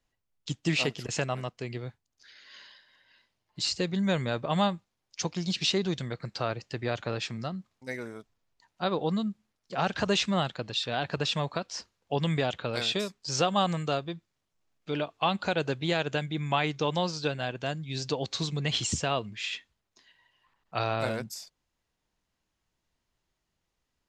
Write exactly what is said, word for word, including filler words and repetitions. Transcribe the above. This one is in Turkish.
Gitti bir Ah, şekilde çok sen güzel. anlattığın gibi. İşte bilmiyorum ya ama çok ilginç bir şey duydum yakın tarihte bir arkadaşımdan. Ne görüyordun? Abi onun arkadaşımın arkadaşı, arkadaşım avukat, onun bir arkadaşı Evet. zamanında abi böyle Ankara'da bir yerden bir maydanoz dönerden yüzde otuz mu ne hisse almış. Ee, Evet.